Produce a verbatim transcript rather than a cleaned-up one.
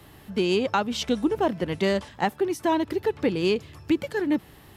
දේ අවිෂ්ක ගුණවර්ධනට ඇෆ්ගනිස්තාන ක්‍රිකට් පෙළේ පිතිකරන